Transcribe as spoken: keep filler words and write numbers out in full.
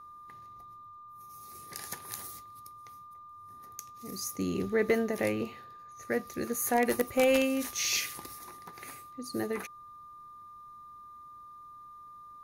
There's the ribbon that I thread through the side of the page. Here's another